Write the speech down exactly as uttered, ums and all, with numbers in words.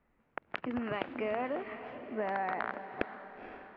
Isn't that good? But